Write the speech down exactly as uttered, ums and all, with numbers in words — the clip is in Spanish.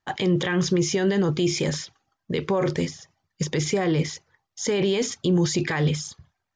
en transmisión de noticias, deportes, especiales, series y musicales.